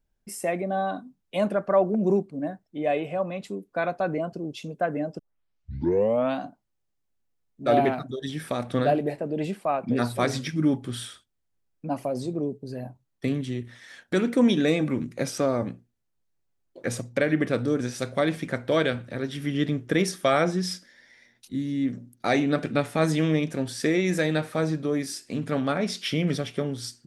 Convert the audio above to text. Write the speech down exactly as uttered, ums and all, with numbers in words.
e segue na... entra para algum grupo, né? E aí realmente o cara tá dentro, o time tá dentro da, da Libertadores de fato, né? Da Libertadores de fato. Na fase aí. de grupos. Na fase de grupos, é. Entendi. Pelo que eu me lembro, essa, essa pré-Libertadores, essa qualificatória, ela é dividida em três fases. E aí na, na fase um entram seis, aí na fase dois entram mais times, acho que é uns